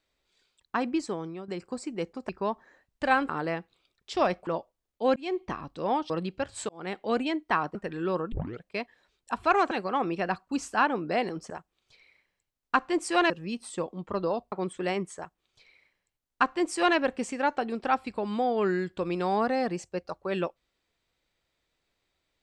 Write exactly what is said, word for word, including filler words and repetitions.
hai bisogno del cosiddetto traffico transnazionale, cioè quello orientato, cioè di persone orientate per le loro ricerche a fare una transazione economica, ad acquistare un bene, un servizio. Attenzione al servizio, un prodotto, una consulenza. Attenzione perché si tratta di un traffico molto minore rispetto a quello